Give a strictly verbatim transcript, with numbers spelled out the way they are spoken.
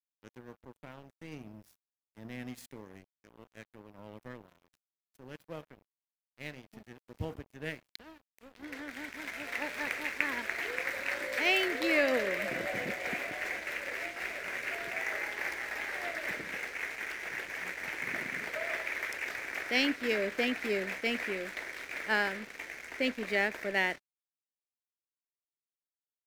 but there are profound themes in Annie's story that will echo in all of our lives. So let's welcome Annie to the pulpit today. Thank you. Thank you, thank you, thank you. Um, thank you, Jeff, for that